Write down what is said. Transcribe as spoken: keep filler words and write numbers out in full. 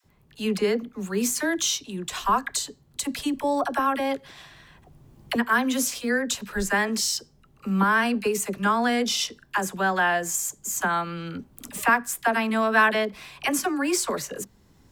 You did research, you talked to people about it, and I'm just here to present my basic knowledge as well as some facts that I know about it and some resources.